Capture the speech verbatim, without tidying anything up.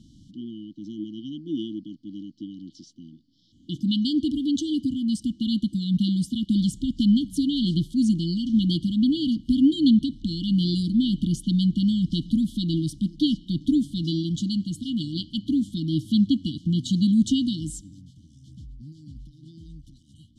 Poi casella dei carabinieri per poter attivare il sistema. Il comandante provinciale Corrado Scattaretico ha anche illustrato gli spot nazionali diffusi dall'Arma dei Carabinieri per non incappare nelle ormai tristemente note truffe dello specchietto, truffe dell'incidente stradale e truffe dei finti tecnici di luce e gas.